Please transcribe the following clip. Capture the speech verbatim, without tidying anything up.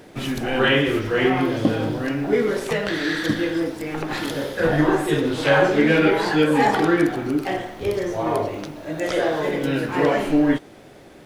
Rain, it was raining, and then we were seventies and it went down to the thirties. You were in the seventies? We got up seventy-three to do. And it is wow. moving. And then so, it, it, it dropped forty.